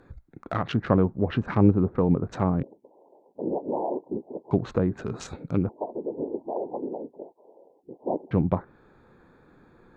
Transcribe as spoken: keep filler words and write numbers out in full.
actually trying to wash his hands of the film at the time. Cult status and the jump back.